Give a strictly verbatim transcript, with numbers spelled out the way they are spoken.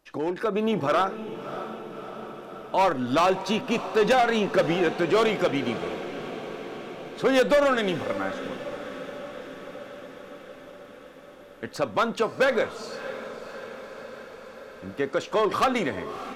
Account कभी नहीं भरा और लालची की तिजारी कभी तिजोरी कभी नहीं भरी। सो ये दोनों ने नहीं भरना इसको। It's a bunch of beggars. इनके कशकोल खाली रहेंगे।